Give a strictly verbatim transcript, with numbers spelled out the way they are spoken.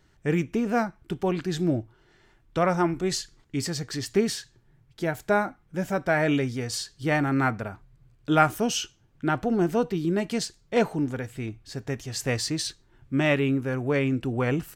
ρητίδα του πολιτισμού. Τώρα θα μου πεις, είσαι σεξιστής και αυτά δεν θα τα έλεγες για έναν άντρα. Λάθος. Να πούμε εδώ ότι οι γυναίκες έχουν βρεθεί σε τέτοιες θέσεις, marrying their way into wealth,